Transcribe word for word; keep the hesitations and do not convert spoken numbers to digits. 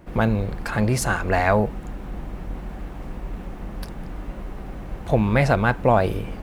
มันครั้งที่สามแล้วผมไม่สามารถปล่อย